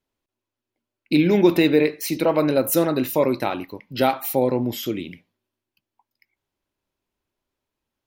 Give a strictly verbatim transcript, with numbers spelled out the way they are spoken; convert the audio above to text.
Il lungotevere si trova nella zona del Foro Italico, già Foro Mussolini.